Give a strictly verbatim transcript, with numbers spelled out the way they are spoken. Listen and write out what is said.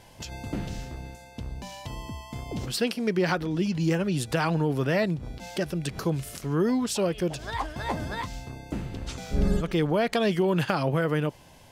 I was thinking maybe I had to lead the enemies down over there and get them to come through so I could... Okay, where can I go now? Where have I not